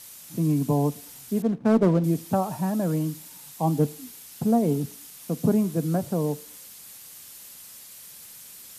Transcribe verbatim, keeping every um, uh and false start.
singing bowls. Even further, when you start hammering on the place, so putting the metal